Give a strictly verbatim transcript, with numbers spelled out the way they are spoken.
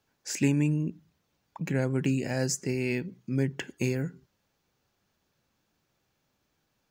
Slimming gravity as they mid-air.